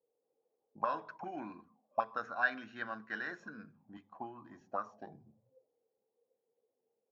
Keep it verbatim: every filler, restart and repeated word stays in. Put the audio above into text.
Waldpool, hat das eigentlich jemand gelesen? Wie cool ist das denn?